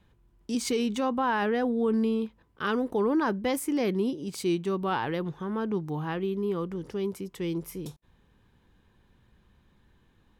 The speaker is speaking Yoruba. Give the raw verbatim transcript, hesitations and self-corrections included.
Ìṣèjọba ààrẹ wo ni àrùn kòrónà bẹ́ sílẹ̀ ní ìṣèjọba ààrẹ Muhammadu Buhari ní ọdún twenty twenty.